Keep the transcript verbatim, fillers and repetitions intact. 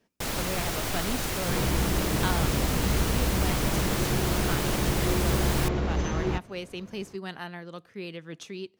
Okay, I have a funny story. Um, we went to Montana about an hour and a half away, same place we went on our little creative retreat.